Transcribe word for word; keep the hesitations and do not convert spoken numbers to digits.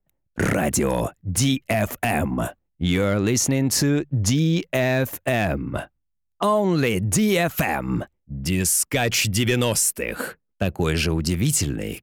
Radio ди эф эм. You're listening to ди эф эм. Only ди эф эм. Дискач девяностых. Такой же удивительный,